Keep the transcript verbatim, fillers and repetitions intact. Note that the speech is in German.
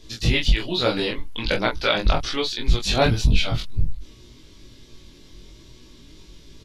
Universität Jerusalem und erlangte einen Abschluss in Sozialwissenschaften.